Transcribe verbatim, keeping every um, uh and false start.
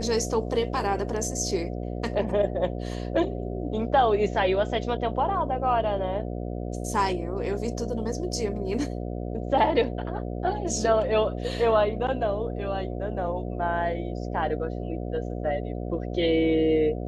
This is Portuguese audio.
já estou preparada para assistir. Então, e saiu a sétima temporada agora, né? Saiu, eu vi tudo no mesmo dia, menina. Sério? Não, eu, eu ainda não, eu ainda não, mas, cara, eu gosto muito dessa série, porque